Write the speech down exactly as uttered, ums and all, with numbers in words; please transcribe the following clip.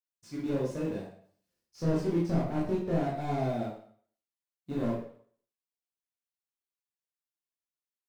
It's going to be able to say that. So it's going to be tough. I think that, uh, you know,